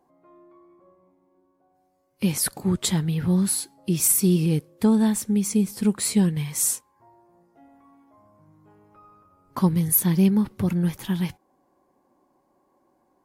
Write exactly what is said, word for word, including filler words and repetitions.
Escucha mi voz y sigue todas mis instrucciones. Comenzaremos por nuestra respiración.